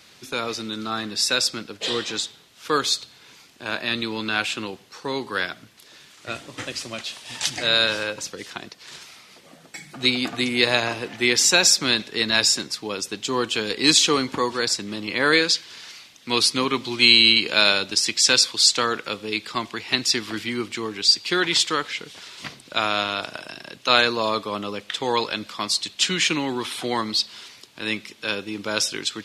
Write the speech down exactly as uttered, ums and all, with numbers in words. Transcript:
two thousand nine assessment of Georgia's first uh, annual national program. Uh, oh, thanks so much. Uh, that's very kind. The the uh, the assessment, in essence, was that Georgia is showing progress in many areas, most notably uh, the successful start of a comprehensive review of Georgia's security structure, uh, dialogue on electoral and constitutional reforms. I think uh, the ambassadors were